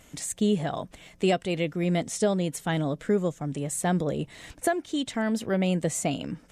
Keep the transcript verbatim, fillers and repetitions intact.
ski hill. The updated agreement still needs final approval from the Assembly. Some key terms remain the same.